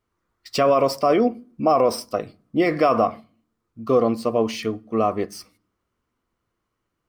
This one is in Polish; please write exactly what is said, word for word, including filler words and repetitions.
Chciała rozstaju? Ma rozstaj. Niech gada! Gorącował się kulawiec.